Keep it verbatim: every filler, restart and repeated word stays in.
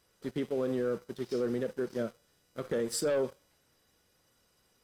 Do people in your particular meetup group? Yeah. Okay, so